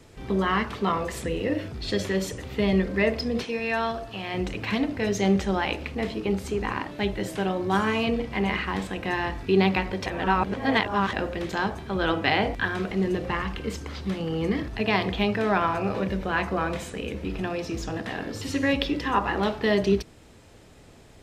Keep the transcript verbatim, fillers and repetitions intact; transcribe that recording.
black long sleeve. It's just this thin ribbed material, and it kind of goes into like, I don't know if you can see that, like this little line, and it has like a V-neck at the top of it all. Then it opens up a little bit, um, and then the back is plain. Again, can't go wrong with a black long sleeve. You can always use one of those. It's just a very cute top. I love the detail.